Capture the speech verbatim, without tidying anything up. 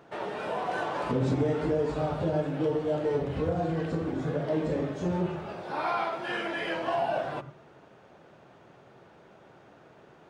Once again, today's half-time Golden Gamble Verizon tickets for the eight eight two.